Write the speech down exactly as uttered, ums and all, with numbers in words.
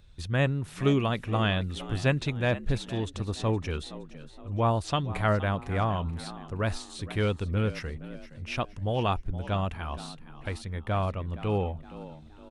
His men flew like lions, presenting their pistols to the soldiers, and while some carried out the arms, the rest secured the military and shut them all up in the guardhouse, placing a guard on the door.